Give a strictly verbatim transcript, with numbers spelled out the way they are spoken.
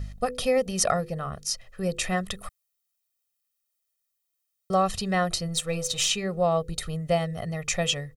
What cared these Argonauts who had tramped across lofty mountains raised a sheer wall between them and their treasure?